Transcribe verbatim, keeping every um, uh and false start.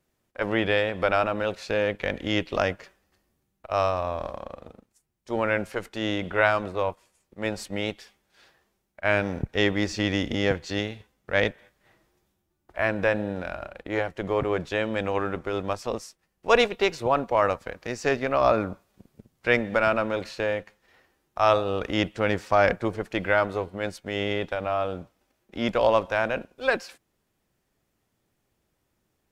every day banana milkshake and eat like uh, two hundred fifty grams of minced meat and A, B, C, D, E, F, G, right? And then uh, you have to go to a gym in order to build muscles. What if he takes one part of it? He says, you know, I'll drink banana milkshake, I'll eat twenty-five, two hundred fifty grams of minced meat, and I'll eat all of that, and let's